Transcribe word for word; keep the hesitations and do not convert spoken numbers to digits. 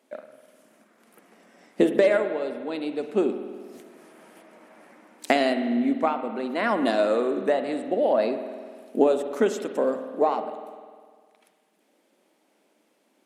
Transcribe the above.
His bear was Winnie the Pooh. And you probably now know that his boy was Christopher Robin.